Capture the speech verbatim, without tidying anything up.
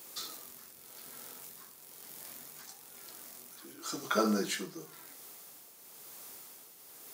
Ханукальное чудо.